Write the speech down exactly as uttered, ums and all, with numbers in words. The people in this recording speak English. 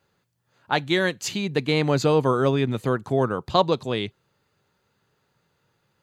I guaranteed the game was over early in the third quarter, publicly.